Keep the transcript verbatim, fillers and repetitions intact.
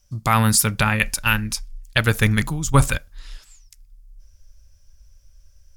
balance their diet and everything that goes with it.